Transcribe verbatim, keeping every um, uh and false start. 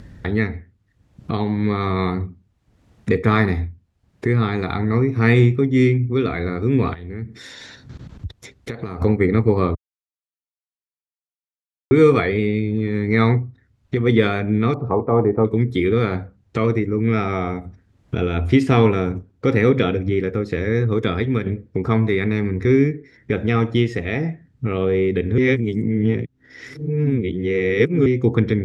Anh nha, ông uh, đẹp trai này, thứ hai là ăn nói hay có duyên, với lại là hướng ngoại nữa, chắc là công việc nó phù hợp. Cứ vậy, nghe không? Chứ bây giờ nói khẩu tôi thì tôi cũng chịu đó à. Tôi thì luôn là là là phía sau là có thể hỗ trợ được gì là tôi sẽ hỗ trợ hết mình, còn không thì anh em mình cứ gặp nhau chia sẻ rồi định hướng nghị nghị nghị về cuộc hành trình